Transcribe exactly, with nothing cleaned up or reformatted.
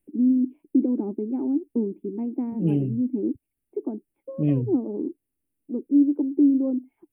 đi đi đâu đó với nhau ấy, ừ thì may ra là Ừ. như thế. Chứ còn chưa bao Ừm. giờ được đi với công ty luôn.